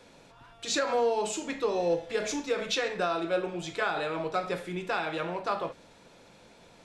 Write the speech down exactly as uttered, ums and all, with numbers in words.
Ci siamo subito piaciuti a vicenda a livello musicale, avevamo tante affinità e abbiamo notato